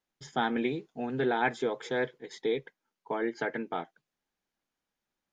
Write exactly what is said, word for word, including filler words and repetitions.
His family owned the large Yorkshire estate called Sutton Park.